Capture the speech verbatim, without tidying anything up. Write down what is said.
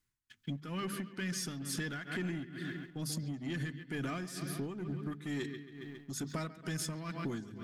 Então eu fico pensando, será que ele conseguiria recuperar esse fôlego? Porque você para para pensar uma coisa.